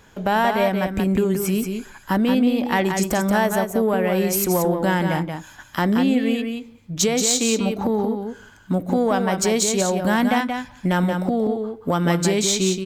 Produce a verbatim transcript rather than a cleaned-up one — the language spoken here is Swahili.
Baada ya mapinduzi, Amin alijitangaza kuwa rais wa Uganda. Amiri jeshi mkuu, mkuu wa majeshi ya Uganda na mkuu wa majeshi